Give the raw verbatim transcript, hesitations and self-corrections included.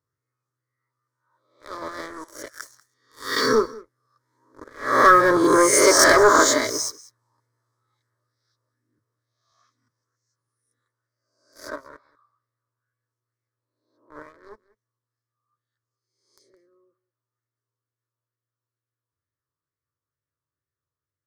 We're going to be doing six double crochets.